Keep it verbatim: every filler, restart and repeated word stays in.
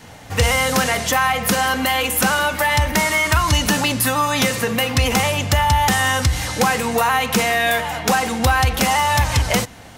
Then when I tried to make some friends, man, it only took me two years to make me hate them. Why do I care? Why do I care?